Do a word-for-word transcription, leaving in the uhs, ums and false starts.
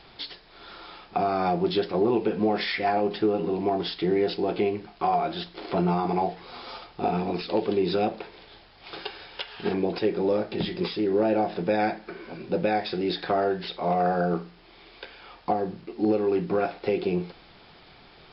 uh, with just a little bit more shadow to it, a little more mysterious looking. Oh, just phenomenal. Uh, let's open these up and we'll take a look. As you can see right off the bat, the backs of these cards are are literally breathtaking.